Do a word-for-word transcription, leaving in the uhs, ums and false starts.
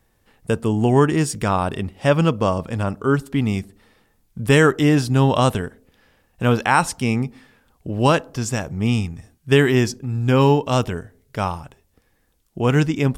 that the Lord is God in heaven above and on earth beneath. There is no other. And I was asking, what does that mean? There is no other God. What are the